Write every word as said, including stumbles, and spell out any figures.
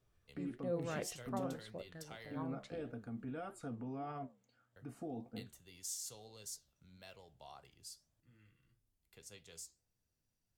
И подписчики знают, именно эта компиляция была дефолтной.